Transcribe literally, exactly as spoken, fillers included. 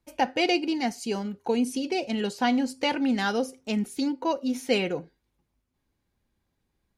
Esta peregrinación coincide en los años terminados en cinco y cero.